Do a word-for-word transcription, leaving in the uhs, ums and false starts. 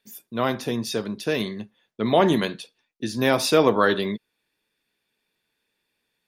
nineteen seventeen, the monument is now celebrating